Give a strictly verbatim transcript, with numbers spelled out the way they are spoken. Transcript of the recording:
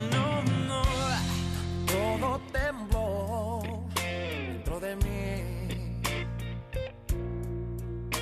No, no, todo tembló dentro de mí.